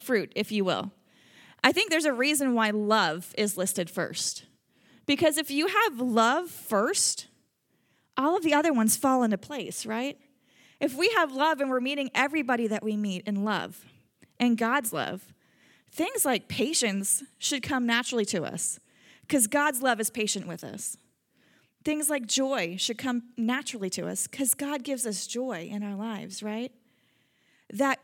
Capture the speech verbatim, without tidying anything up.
fruit, if you will. I think there's a reason why love is listed first. Because if you have love first, all of the other ones fall into place, right? If we have love and we're meeting everybody that we meet in love and God's love, things like patience should come naturally to us because God's love is patient with us. Things like joy should come naturally to us because God gives us joy in our lives, right? That